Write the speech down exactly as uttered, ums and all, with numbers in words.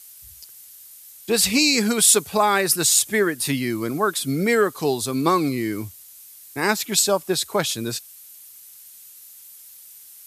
Does he who supplies the Spirit to you and works miracles among you, now ask yourself this question, this